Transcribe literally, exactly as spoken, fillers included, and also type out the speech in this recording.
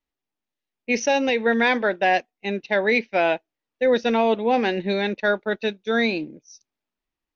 He suddenly remembered that in Tarifa there was an old woman who interpreted dreams.